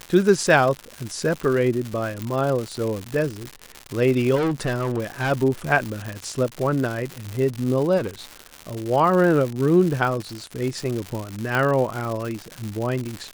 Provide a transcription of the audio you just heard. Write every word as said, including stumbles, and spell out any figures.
To the south, and separated by a mile or so of desert, lay the old town where Abou Fatma had slept one night and hidden the letters, a warren of ruined houses facing upon narrow alleys and winding streets.